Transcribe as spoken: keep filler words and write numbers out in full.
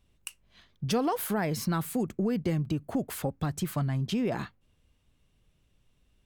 Jollof rice na food wey dem dey cook for party for Nigeria.